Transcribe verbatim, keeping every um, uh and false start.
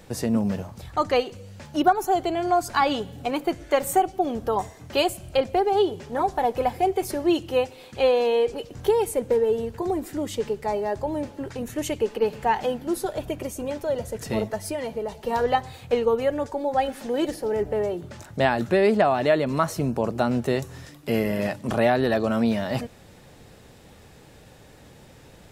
ese número. Ok, y vamos a detenernos ahí, en este tercer punto, que es el P B I, ¿no? Para que la gente se ubique. Eh, ¿Qué es el P B I? ¿Cómo influye que caiga? ¿Cómo influye que crezca? E incluso este crecimiento de las exportaciones sí. de las que habla el gobierno, ¿cómo va a influir sobre el P B I? Mira, el P B I es la variable más importante eh, real de la economía. Es